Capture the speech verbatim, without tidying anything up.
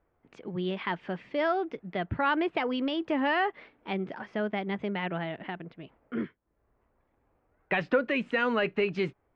we have fulfilled the promise that we made to her, and so that nothing bad will ha- happen to me. Gosh, don't they sound like they just